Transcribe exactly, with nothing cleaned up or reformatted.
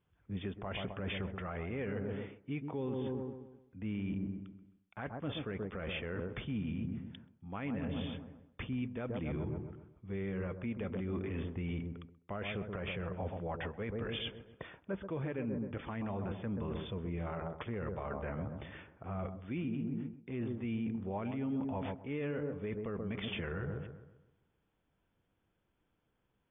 which is partial pressure of dry air, equals the atmospheric pressure P minus P W, where uh, P W is the partial pressure of water vapors. Let's go ahead and define all the symbols so we are clear about them. Uh, V is the volume of air vapor mixture